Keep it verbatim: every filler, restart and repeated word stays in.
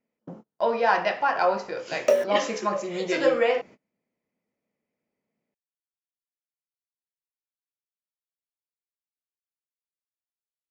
Oh yeah, that part I always failed. Like lost six marks immediately.